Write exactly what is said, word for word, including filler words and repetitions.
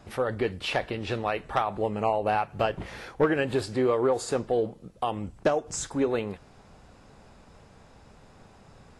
for a good check engine light problem and all that, but we're going to just do a real simple um, belt squealing.